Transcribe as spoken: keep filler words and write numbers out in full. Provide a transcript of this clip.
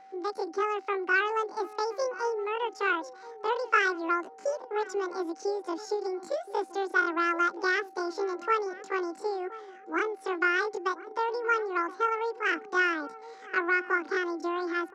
convicted killer from Garland is facing a murder charge. thirty-five-year-old Keith Richmond is accused of shooting two sisters at a Rowlett gas station in twenty twenty-two. One survived, but thirty-one-year-old Hillary Black died. A Rockwall County jury has